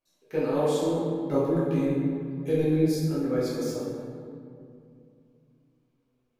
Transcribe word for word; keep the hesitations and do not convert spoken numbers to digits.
can also double team enemies and vice versa.